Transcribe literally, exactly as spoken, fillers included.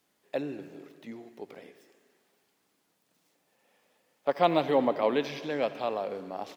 elfur, djúp og breið. Það kann að hljóma gáleysislega að tala um að allt